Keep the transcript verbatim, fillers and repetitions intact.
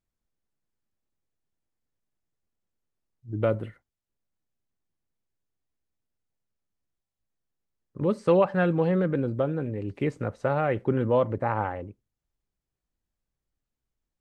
البدر. بص، هو احنا المهم بالنسبة لنا ان الكيس نفسها يكون الباور بتاعها عالي.